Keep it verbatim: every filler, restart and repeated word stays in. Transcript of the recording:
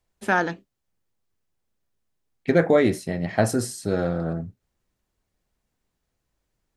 فعلا. كده كويس يعني، حاسس آه،